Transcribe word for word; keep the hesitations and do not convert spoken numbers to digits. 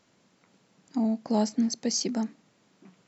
о классно спасибо